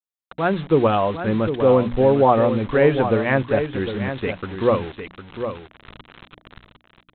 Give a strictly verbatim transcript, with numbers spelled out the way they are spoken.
Cleanse the wells, they must go and pour water on the graves of their ancestors in the sacred grove.